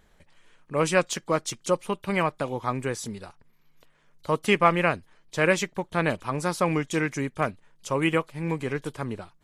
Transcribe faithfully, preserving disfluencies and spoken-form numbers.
러시아 측과 직접 소통해왔다고 강조했습니다. 더티밤이란 재래식 폭탄에 방사성 물질을 주입한 저위력 핵무기를 뜻합니다.